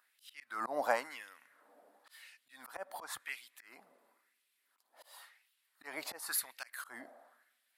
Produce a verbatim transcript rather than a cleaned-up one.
qui est de long règne, d'une vraie prospérité. Les richesses se sont accrues,